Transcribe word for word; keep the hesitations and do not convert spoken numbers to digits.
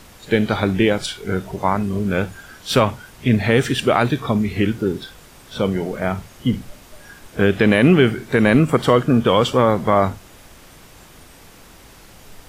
den, der har lært øh, Koranen udenad. Så en hafiz vil aldrig komme i helvedet, som jo er ild. Øh, den, anden, den anden fortolkning, der også var, var